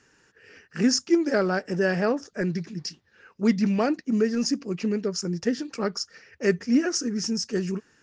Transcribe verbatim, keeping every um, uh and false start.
risking their, their health and dignity. We demand emergency procurement of sanitation trucks, a clear servicing schedule,